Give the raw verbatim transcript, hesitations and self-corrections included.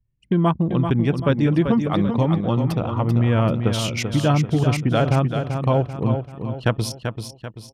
Spiel machen und bin jetzt bei D und D fünf angekommen und habe mir das Spielehandbuch, das Spielleiterhandbuch gekauft und ich habe es ich habe es ich habe es